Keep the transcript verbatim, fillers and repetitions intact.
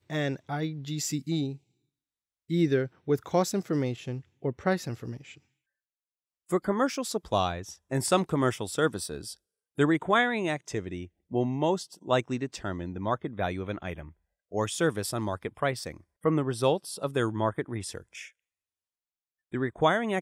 and I G C E, either with cost information or price information. For commercial supplies and some commercial services, the requiring activity will most likely determine the market value of an item or service on market pricing from the results of their market research. The requiring activity